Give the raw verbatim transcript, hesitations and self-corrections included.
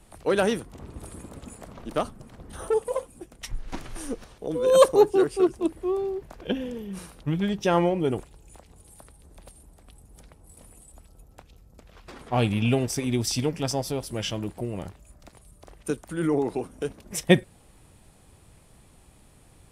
Oh, il arrive. Il part. Oh merde, ok, ok. Je me suis dit qu'il y a un monde, mais non. Oh, il est long, est... il est aussi long que l'ascenseur, ce machin de con là. Peut-être plus long, gros.